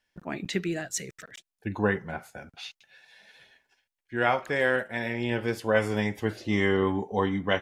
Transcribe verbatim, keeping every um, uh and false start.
going to be that safe first. The great message. If you're out there and any of this resonates with you, or you recognize